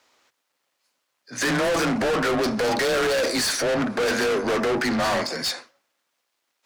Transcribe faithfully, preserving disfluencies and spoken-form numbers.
The northern border with Bulgaria is formed by the Rhodope Mountains.